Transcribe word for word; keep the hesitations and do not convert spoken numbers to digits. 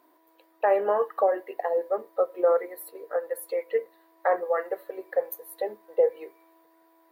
Time Out called the album a "gloriously understated and wonderfully consistent debut".